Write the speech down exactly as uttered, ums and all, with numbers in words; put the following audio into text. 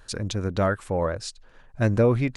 into the dark forest, and though he